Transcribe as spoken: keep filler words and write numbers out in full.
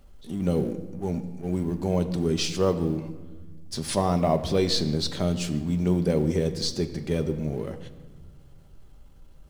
you know, when, when we were going through a struggle to find our place in this country, we knew that we had to stick together more.